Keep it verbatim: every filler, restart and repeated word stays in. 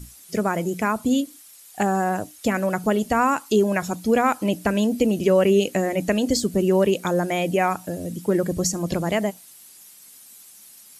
trovare dei capi eh, che hanno una qualità e una fattura nettamente migliori, eh, nettamente superiori alla media eh, di quello che possiamo trovare adesso.